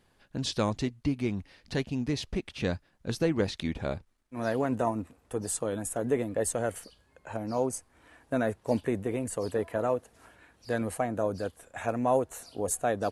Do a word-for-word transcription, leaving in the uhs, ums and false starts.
and started digging, taking this picture as they rescued her. When I went down to the soil and started digging, I saw her, her nose. Then I complete digging, so I take her out. Then we find out that her mouth was tied up.